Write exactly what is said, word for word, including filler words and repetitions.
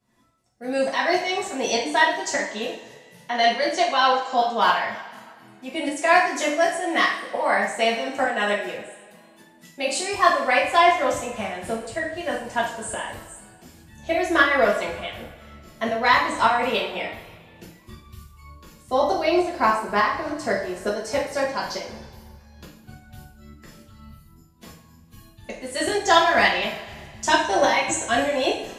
Remove everything from the inside of the turkey and then rinse it well with cold water. You can discard the giblets and neck or save them for another use. Make sure you have the right size roasting pan so the turkey doesn't touch the sides. Here's my roasting pan, and the wrap is already in here. Fold the wings across the back of the turkey so the tips are touching. If this isn't done already, tuck the legs underneath